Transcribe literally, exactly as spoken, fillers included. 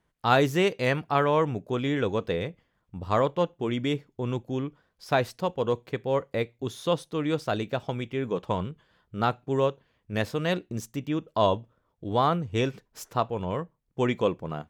আইজেএমআৰৰ মুকলিৰ লগতে ভাৰতত পৰিৱেশ অনুকূল স্বাস্থ্য পদক্ষেপৰ এক উচ্চস্তৰীয় চালিকা সমিতিৰ গঠন, নাগপুৰত national institute of one health স্থাপনৰ পৰিকল্পনা